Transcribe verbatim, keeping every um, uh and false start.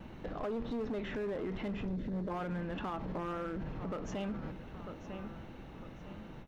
All you have to do is make sure that your tension from the bottom and the top are about the same. About the same.